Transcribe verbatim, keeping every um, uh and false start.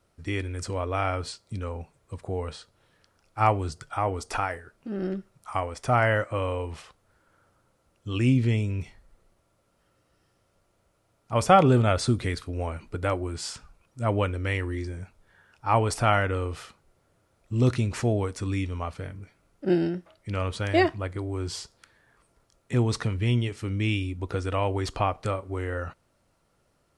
did and into our lives, you know, of course, I was I was tired. Mm. I was tired of leaving. I was tired of living out of a suitcase for one, but that was that wasn't the main reason. I was tired of looking forward to leaving my family. Mm. You know what I'm saying? Yeah. Like it was, it was convenient for me because it always popped up where